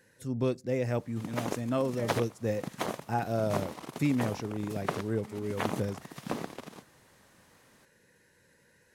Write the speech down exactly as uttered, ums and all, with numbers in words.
two books, they'll help you. You know what I'm saying? Those are books that I uh, female should read, like for real, for real, because